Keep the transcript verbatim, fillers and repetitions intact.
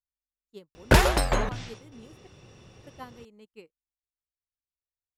என் பொண்ணு வாங்கியது நியூஸ் இருக்காங்க இன்னைக்கு.